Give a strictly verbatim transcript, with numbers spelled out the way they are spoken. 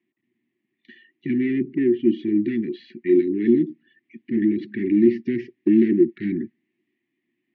Llamado por sus soldados "el Abuelo" y por los carlistas "Levo Cano".